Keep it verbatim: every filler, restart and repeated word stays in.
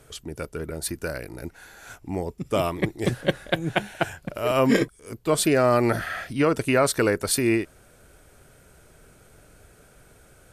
jos mitä töidään sitä ennen. Mutta ähm, tosiaan joitakin askeleita siinä.